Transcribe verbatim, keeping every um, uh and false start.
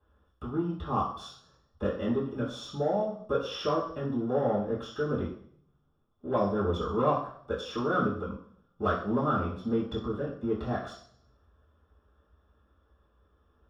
three tops that ended in a small but sharp and long extremity, while there was a rock that surrounded them, like lines made to prevent the attacks.